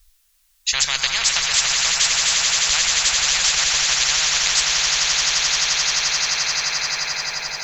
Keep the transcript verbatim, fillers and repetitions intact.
Si els materials també són tòxics, l'àrea d'explosió serà contaminada amb aquests.